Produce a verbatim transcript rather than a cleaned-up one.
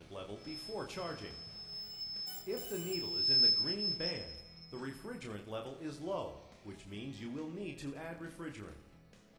level before charging. If the needle is in the green band, the refrigerant level is low, which means you will need to add refrigerant.